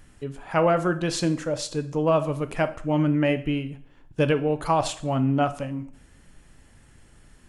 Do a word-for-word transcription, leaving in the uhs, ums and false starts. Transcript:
however disinterested the love of a kept woman may be, that it will cost one nothing.